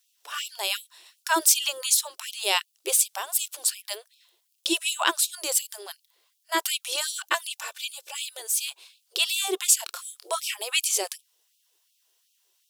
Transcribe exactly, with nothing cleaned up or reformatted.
फाहामनायाव काउन्सिलिंनि समफारिया बेसेबां जाफुंसारदों? गिबियाव आं सन्देह जादोंमोन, नाथाय बियो आंनि फाफ्लिनिफ्राय मोनसे गिलिर बेसादखौ बोखारनाय बायदि जादों।